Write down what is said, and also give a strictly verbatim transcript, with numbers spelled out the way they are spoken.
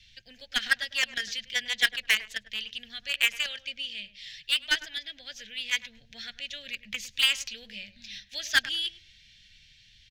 उनको कहा था कि आप मस्जिद के अंदर जाके पहन सकते हैं, लेकिन वहाँ पे ऐसे औरतें भी हैं। एक बात समझना बहुत ज़रूरी है, जो वहाँ पे जो डिस्प्लेस्ड लोग हैं वो सभी